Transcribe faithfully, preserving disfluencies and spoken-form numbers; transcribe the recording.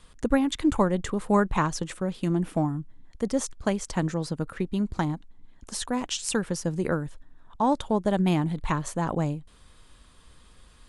The branch contorted to afford passage for a human form, the displaced tendrils of a creeping plant, the scratched surface of the earth, all told that a man had passed that way.